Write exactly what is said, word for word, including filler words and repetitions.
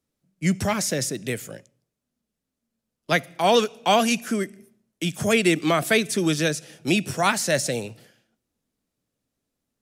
you process it different. Like all of, all he equated my faith to was just me processing